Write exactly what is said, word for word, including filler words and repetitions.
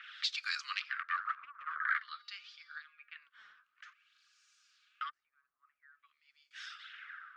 Did you guys want to hear about me? I'd love to hear, and we can...